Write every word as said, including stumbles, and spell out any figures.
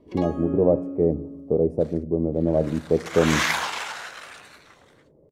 na zmudrovačke, v ktorej sa dnes budeme venovať výpočtom